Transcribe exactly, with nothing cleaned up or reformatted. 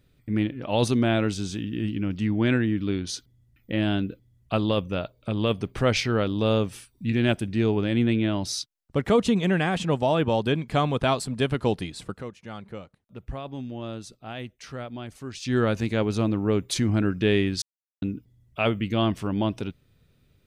I mean, all that matters is, you know, do you win or you lose? And I love that. I love the pressure. I love you didn't have to deal with anything else. But coaching international volleyball didn't come without some difficulties for Coach John Cook. The problem was I trapped my first year. I think I was on the road two hundred days, and I would be gone for a month at a